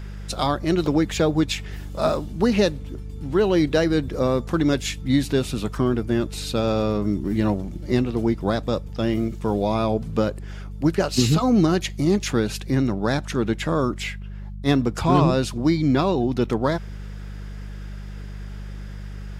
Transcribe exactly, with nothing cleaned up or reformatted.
Our end of the week show, which uh, we had really, David, uh, pretty much used this as a current events, um, you know, end of the week wrap up thing for a while, but we've got mm-hmm. so much interest in the rapture of the church, and because mm-hmm. we know that the rapture